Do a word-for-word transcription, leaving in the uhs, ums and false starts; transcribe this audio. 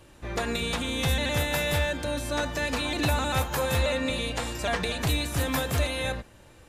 बनी